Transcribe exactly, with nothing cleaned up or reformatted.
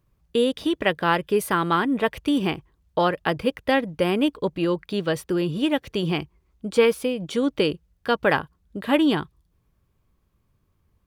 एक ही प्रकार के सामान रखती हैं और अधिकतर दैनिक उपयोग की वस्तुएँ ही रखती हैं, जैसे जूते, कपड़ा, घड़ियाँ।